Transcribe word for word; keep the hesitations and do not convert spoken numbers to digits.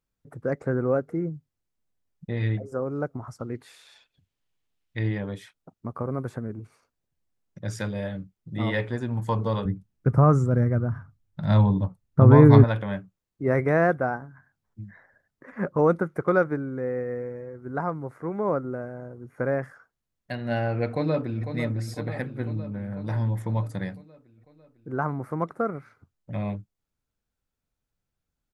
كانت أكلة دلوقتي. ايه هي؟ عايز أقول لك ما حصلتش. ايه هي يا باشا؟ مكرونة بشاميل. يا سلام، دي اه. اكلتي المفضله دي. بتهزر يا جدع. اه والله، انا طب بعرف ايه؟ اعملها كمان. يا جدع. هو انت بتاكلها بال باللحمة المفرومة ولا بالفراخ؟ انا باكلها بالاثنين بس بحب اللحمه المفرومه اكتر يعني. اللحمة المفرومة أكتر. اه.